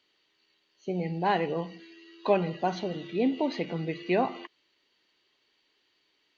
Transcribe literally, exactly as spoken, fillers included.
Sin embargo, con el paso del tiempo se convirtió